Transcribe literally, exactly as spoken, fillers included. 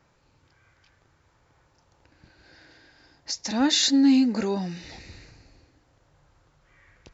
страшный гром